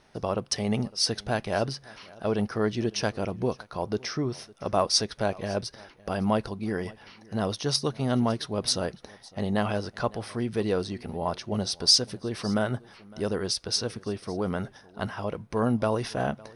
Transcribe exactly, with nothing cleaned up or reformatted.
about obtaining six-pack abs, I would encourage you to check out a book called The Truth About Six-Pack Abs by Michael Geary. And I was just looking on Mike's website, and he now has a couple free videos you can watch. One is specifically for men, the other is specifically for women, on how to burn belly fat